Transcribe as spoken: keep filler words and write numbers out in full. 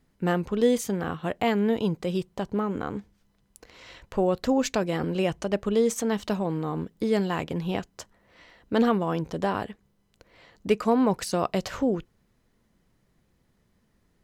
Men poliserna har ännu inte hittat mannen. På torsdagen letade polisen efter honom i en lägenhet, men han var inte där. Det kom också ett hot